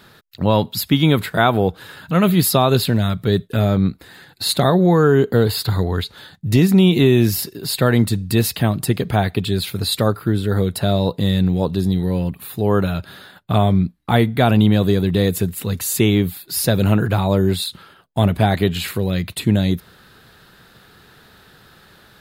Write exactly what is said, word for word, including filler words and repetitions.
Well, speaking of travel, I don't know if you saw this or not, but um, Star Wars, or Star Wars, Disney is starting to discount ticket packages for the Star Cruiser Hotel in Walt Disney World, Florida. Um, I got an email the other day. It said it's like save seven hundred dollars on a package for like two nights.